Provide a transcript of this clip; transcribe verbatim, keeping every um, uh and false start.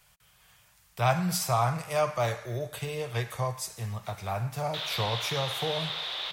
Dann sang er bei O K Records in Atlanta, Georgia vor